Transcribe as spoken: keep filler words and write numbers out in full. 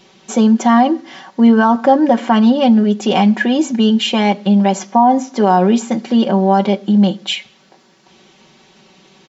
same time, we welcome the funny and witty entries being shared in response to our recently awarded image.